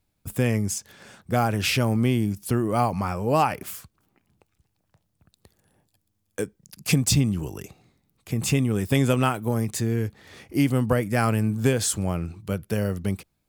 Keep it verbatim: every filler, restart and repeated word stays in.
things God has shown me throughout my life. Continually, continually. Things I'm not going to even break down in this one, but there have been